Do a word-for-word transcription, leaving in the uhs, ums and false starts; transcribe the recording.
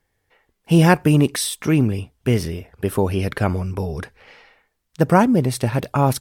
He had been extremely busy before he had come on board. The Prime Minister had asked